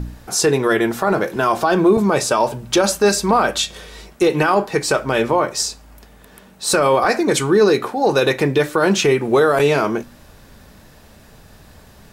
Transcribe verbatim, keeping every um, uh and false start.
sitting right in front of it. Now, if I move myself just this much, it now picks up my voice. So I think it's really cool that it can differentiate where I am.